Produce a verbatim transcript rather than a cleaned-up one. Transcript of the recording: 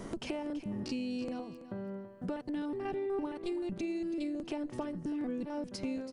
can't deal. But no matter what you do, you can't find the root of two.